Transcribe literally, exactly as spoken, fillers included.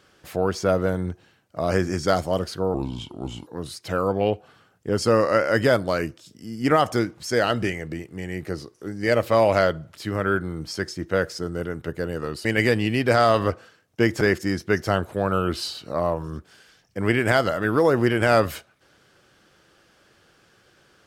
four seven. Uh, his, his athletic score was, was, was terrible. You know, so uh, again, like, you don't have to say I'm being a meanie, because the N F L had two hundred sixty picks and they didn't pick any of those. I mean, again, you need to have big safeties, big time corners. Um, and we didn't have that. I mean, really, we didn't have